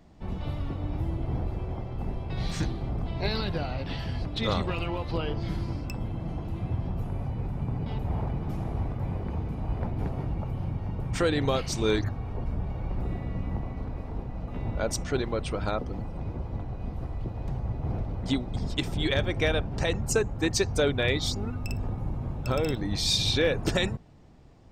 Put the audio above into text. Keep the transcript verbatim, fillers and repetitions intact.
And I died. G G, oh. brother, well played. Pretty much, Luke. That's pretty much what happened. You, if you ever get a penta-digit donation, holy shit, pen